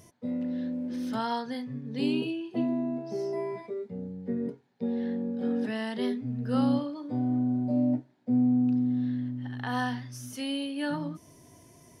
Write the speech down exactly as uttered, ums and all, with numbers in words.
Fallen leaves of red and gold, I see your